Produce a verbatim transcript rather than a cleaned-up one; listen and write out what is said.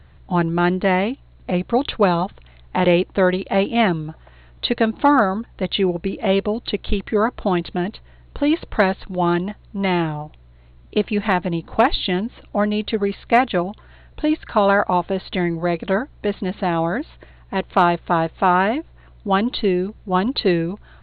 on Monday, April twelfth at eight thirty a m To confirm that you will be able to keep your appointment, please press one now. If you have any questions or need to reschedule, please call our office during regular business hours at five five five, one two one two